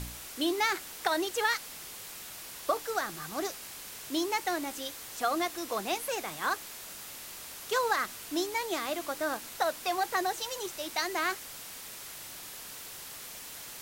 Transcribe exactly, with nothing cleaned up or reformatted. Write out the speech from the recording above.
みんなこんにちは。僕は守。みんなと同じ小学ごねん生だよ。今日はみんなに会えることをとっても楽しみにしていたんだ。